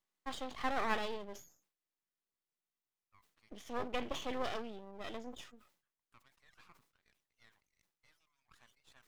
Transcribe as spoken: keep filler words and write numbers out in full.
عشان اتحرقوا عليا بس. اوكي. بس هو بجد حلو قوي، لا لازم تشوفه. طب انت ايه اللي حر... يعني ايه اللي مخليه شغال